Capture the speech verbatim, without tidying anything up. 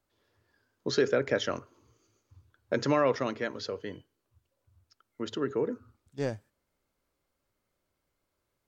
We'll see if that'll catch on. And tomorrow I'll try and count myself in. Are we still recording? Yeah.